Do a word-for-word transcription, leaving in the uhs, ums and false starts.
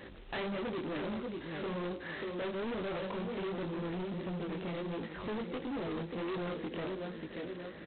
I never did well, so I don't know how to complete the morning from the academics. Holistically, I was very well together.